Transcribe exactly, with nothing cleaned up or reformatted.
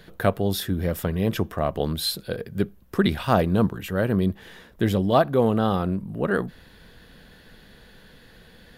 couples who have financial problems, uh, they're pretty high numbers, right? I mean, there's a lot going on. What are